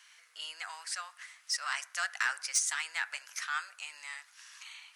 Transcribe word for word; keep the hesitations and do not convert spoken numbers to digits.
in also. So I thought I'll just sign up and come and uh,